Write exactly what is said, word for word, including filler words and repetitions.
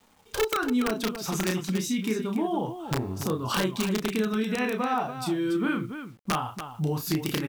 登山にはちょっとさすがに厳しいけれども、うん、そのハイキング的なノリであれば十分、まあ、防水的な